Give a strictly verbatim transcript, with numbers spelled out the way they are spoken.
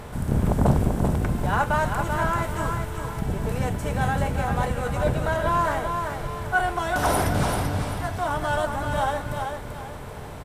क्या बात कर रहा है तू? इतनी अच्छी गाना लेके हमारी रोजी रोटी मार रहा है। अरे माया, ये तो हमारा धंधा है।